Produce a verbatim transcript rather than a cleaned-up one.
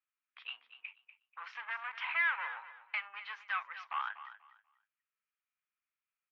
Most of them are terrible, and we just don't respond.